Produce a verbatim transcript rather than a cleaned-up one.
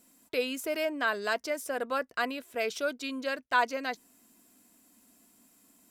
Teixeira नाल्लाचें सरबत आनी फ्रेशो जिंजर ताजें नाशिल्ले.